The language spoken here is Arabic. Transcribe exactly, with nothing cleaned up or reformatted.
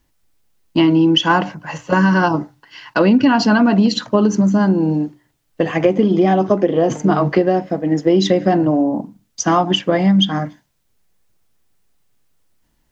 يعني مش عارفة بحسها، او يمكن عشان انا ماليش خالص مثلا في الحاجات اللي ليها علاقة بالرسم او كده، فبالنسبة لي شايفة انه صعب شوية، مش عارفة.